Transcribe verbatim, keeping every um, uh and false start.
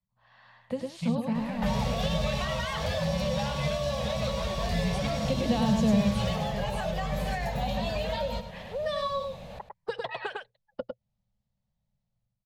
This is so bad. Give me the answer.